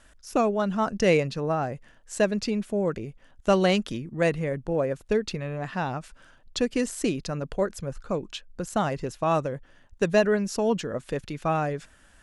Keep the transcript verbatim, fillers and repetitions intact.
So one hot day in July, seventeen forty, the lanky, red-haired boy of thirteen and a half took his seat on the Portsmouth coach beside his father, the veteran soldier of fifty-five.